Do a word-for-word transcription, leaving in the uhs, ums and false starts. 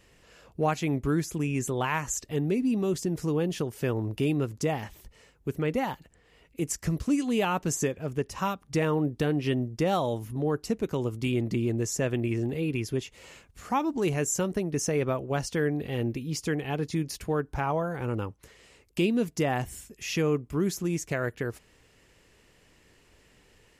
watching Bruce Lee's last and maybe most influential film, Game of Death, with my dad. It's completely opposite of the top-down dungeon delve more typical of D and D in the seventies and eighties, which probably has something to say about Western and Eastern attitudes toward power. I don't know. Game of Death showed Bruce Lee's character